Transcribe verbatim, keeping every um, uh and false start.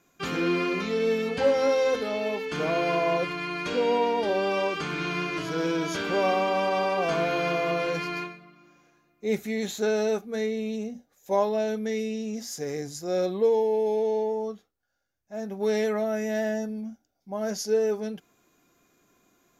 To you, word of God, Lord Jesus Christ. If you serve me, follow me, says the Lord, and where I am, my servant